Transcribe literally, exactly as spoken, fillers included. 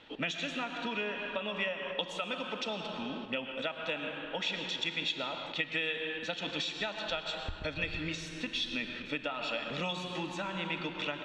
Mężczyzna, który, panowie, od samego początku miał raptem osiem czy dziewięć lat, kiedy zaczął doświadczać pewnych mistycznych wydarzeń, rozbudzaniem jego pragnienia